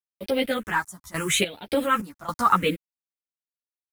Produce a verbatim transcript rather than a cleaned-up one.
Zhotovitel práce přerušil, a to hlavně proto, aby